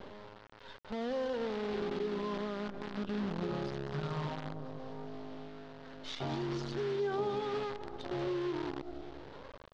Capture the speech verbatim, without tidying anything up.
She's too young to